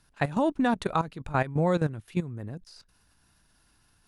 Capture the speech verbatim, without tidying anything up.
I hope not to occupy more than a few minutes.